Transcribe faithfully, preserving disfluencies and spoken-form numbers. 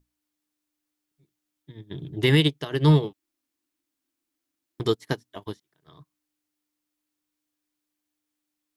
うん、デメリットあるのをどっちかって言ったら欲しいかな。